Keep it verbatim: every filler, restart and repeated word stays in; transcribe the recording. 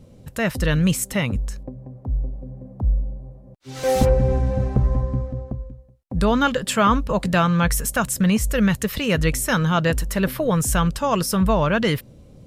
efter en misstänkt. Donald Trump och Danmarks statsminister Mette Frederiksen hade ett telefonsamtal som varade i